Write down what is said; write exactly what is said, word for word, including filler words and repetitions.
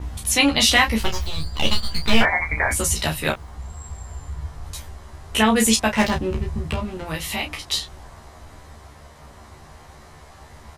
zwingend eine Stärke von mir. Das ist lustig dafür. Ich glaube, Sichtbarkeit hat einen Domino-Effekt.